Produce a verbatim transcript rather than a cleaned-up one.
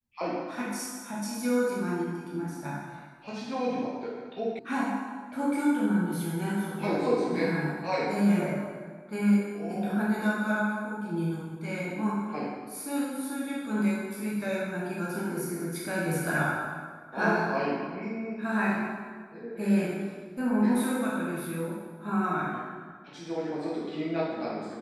はい。はち八丈島に行ってきました。八丈島って、東京。はい。東京都なんですよね、あそはい、そうこ。ですよね。はい。はい。ええ。で、えっと、おお。羽田から飛行機に乗って、まあ、はい。す数十分で着いたような気がするんですけど、近いですから。はい。ああ、はい。うーん。はい。えええ。でもえ。面白かったですよ。はい。八丈島ずっと気になってたんですけ